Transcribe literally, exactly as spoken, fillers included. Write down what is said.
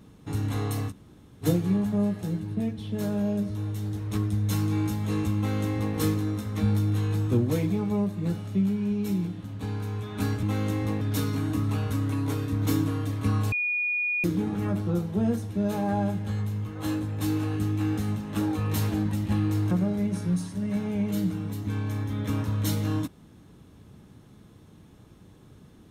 But you know for pictures, the way you move your feet, you never whisper, Annalise asleep.